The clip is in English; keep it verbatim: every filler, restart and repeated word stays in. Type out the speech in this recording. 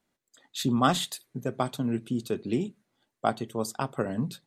She mashed the button repeatedly, but it was apparent